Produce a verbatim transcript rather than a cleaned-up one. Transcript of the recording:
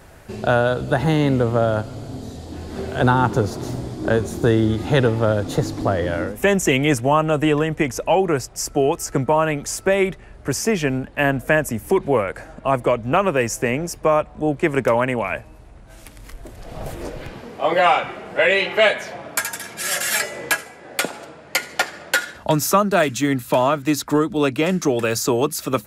Uh, the hand of a, an artist, it's the head of a chess player. Fencing is one of the Olympics' oldest sports, combining speed, precision and fancy footwork. I've got none of these things, but we'll give it a go anyway. On guard, ready, fence. On Sunday, June fifth, this group will again draw their swords for the